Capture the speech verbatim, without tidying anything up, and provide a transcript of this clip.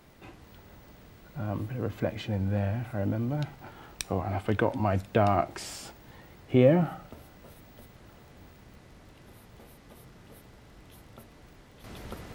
Um, bit of reflection in there, I remember. Oh, and I forgot my darks here.